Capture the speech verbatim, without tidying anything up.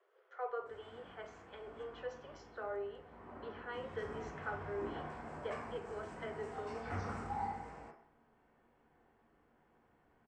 probably has an interesting story behind the discovery that it was edible.